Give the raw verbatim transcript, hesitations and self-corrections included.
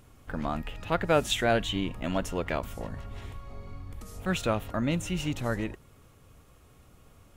Monk, talk about strategy and what to look out for. First off, our main C C target